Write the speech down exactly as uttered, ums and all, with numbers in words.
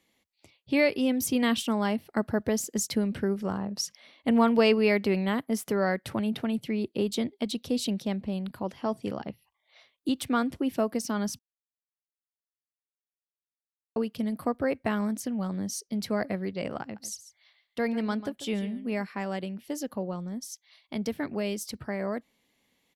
Here at E M C National Life, our purpose is to improve lives. And one way we are doing that is through our twenty twenty-three agent education campaign called Healthy Life. Each month, we focus on a we can incorporate balance and wellness into our everyday lives. During the month of June, we are highlighting physical wellness and different ways to prioritize